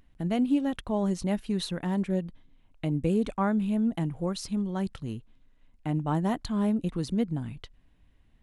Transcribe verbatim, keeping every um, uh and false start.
And then he let call his nephew Sir Andred, and bade arm him and horse him lightly, and by that time it was midnight.